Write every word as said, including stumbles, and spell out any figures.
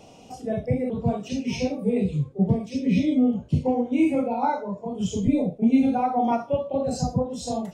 depende do plantio de cheiro verde, o plantio de G um, que com o nível da água, quando subiu, o nível da água matou toda essa produção.